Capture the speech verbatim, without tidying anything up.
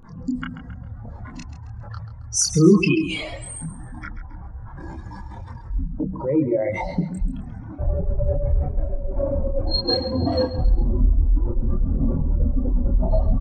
Spooky. Graveyard.